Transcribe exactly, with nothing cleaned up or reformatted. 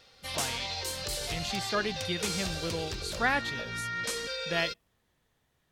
fight, and she started giving him little scratches that